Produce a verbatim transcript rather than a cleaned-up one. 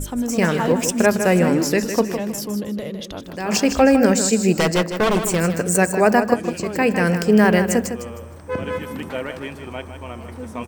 policjantów sprawdzających kobietę. W dalszej kolejności widać, jak policjant zakłada kobiecie kajdanki na ręce.